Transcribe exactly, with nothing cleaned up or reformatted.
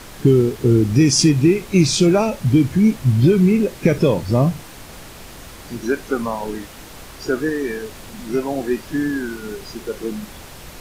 que euh, décédé, et cela depuis deux mille quatorze. Hein. Exactement, oui. Vous savez, nous avons vécu euh, cet après-midi